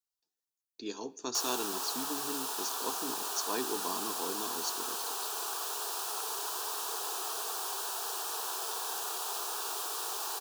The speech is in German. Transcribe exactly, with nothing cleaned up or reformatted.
Die Hauptfassade nach Süden hin ist offen auf zwei urbane Räume ausgerichtet.